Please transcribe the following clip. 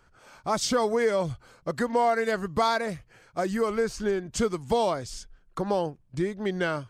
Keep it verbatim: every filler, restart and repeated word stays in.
I sure will. Uh, good morning, everybody. Uh, you are listening to The Voice. Come on, dig me now.